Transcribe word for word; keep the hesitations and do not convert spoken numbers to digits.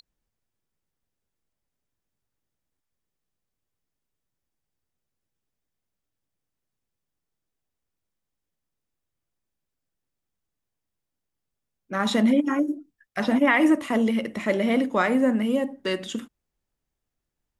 عشان هي عايزة عشان هي عايزة تحلها تحلها لك، وعايزة ان هي ت- تشوف